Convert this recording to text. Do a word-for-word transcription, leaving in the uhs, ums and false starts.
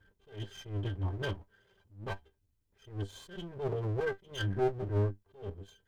so she did not know. But she was sitting there working and her door closed,